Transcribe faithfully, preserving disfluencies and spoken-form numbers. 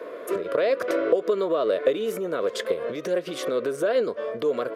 Цей проект опанували різні навички – від графічного дизайну до маркетингу.